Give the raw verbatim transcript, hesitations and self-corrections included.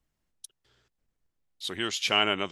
So here's China, another